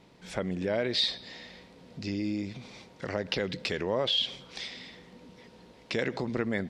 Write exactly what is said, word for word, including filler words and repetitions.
Familiares de Raquel de Queiroz, quero cumprimentar